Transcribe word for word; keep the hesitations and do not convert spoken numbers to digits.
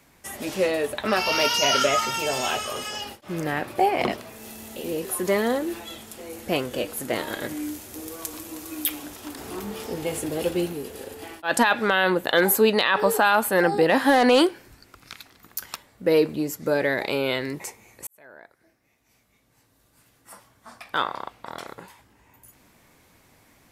because I'm not gonna make chatterback if you don't like them. Not bad. Eggs are done. Pancakes are done. This better be good. I topped mine with unsweetened applesauce and a bit of honey. Babe used butter and syrup. Aww.